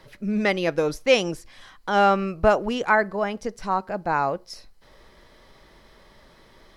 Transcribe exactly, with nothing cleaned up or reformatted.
many of those things. Um, but we are going to talk about